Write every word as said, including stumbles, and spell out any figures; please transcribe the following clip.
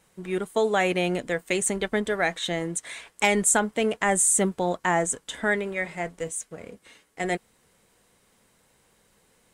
beautiful lighting. They're facing different directions, and something as simple as turning your head this way and then